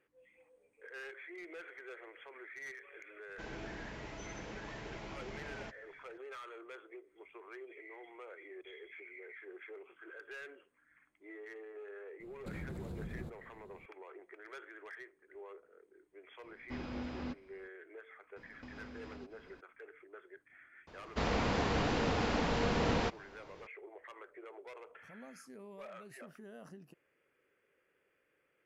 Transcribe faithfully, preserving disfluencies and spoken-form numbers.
في مسجد احنا بنصلي فيه القائمين القائمين على المسجد مصرين ان هم في في في الاذان يقولوا اشهد ان سيدنا محمد رسول الله. يمكن المسجد الوحيد اللي هو بنصلي فيه الناس، حتى في اختلاف دايما الناس بتختلف في المسجد، يعني ما اقدرش اقول محمد كده مجرد خلاص. هو بس شوف يا اخي